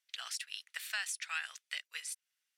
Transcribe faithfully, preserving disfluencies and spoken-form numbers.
last week, the first trial that was